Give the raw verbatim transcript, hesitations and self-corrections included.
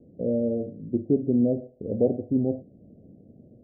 بتشد الناس برضه في مصر